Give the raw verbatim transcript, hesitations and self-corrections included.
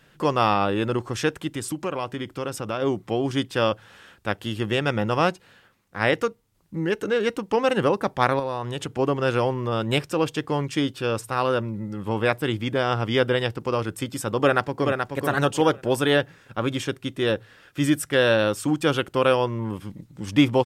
Na jednoducho všetky tie superlatívy, ktoré sa dajú použiť, tak ich vieme menovať. A je to, je to, je to pomerne veľká paralela, niečo podobné, že on nechcel ešte končiť, stále vo viacerých videách a vyjadreniach to povedal, že cíti sa dobre napokon. napokon. Keď sa na ňo človek pozrie a vidí všetky tie fyzické súťaže, ktoré on vždy v